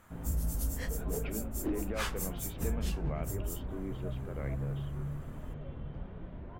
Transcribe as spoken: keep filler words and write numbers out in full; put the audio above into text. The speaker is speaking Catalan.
El conjunt té lloc en el sistema solar i els estudis d'asteroides.